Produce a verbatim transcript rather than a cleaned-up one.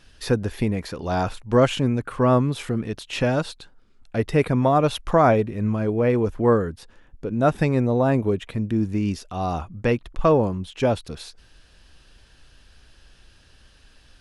said the phoenix at last, brushing the crumbs from its chest. "I take a modest pride in my way with words, but nothing in the language can do these, ah, baked poems justice."